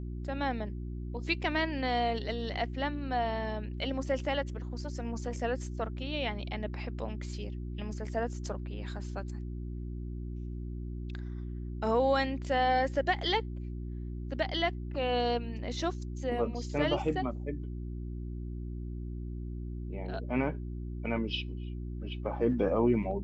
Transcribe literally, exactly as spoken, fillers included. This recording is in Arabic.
تماما. وفي كمان آه، ال- الأفلام آه، المسلسلات، بالخصوص المسلسلات التركية، يعني أنا بحبهم كثير، المسلسلات التركية خاصة. هو أنت سبق لك سبق لك آم، شفت بس انا بحب مسلسل؟ ما بحب يعني انا انا مش مش مش بحب قوي موضوع